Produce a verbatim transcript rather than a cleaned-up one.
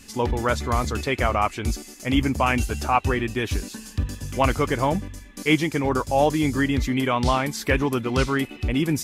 local restaurants or takeout options, and even finds the top-rated dishes. Want to cook at home? Agent can order all the ingredients you need online, schedule the delivery, and even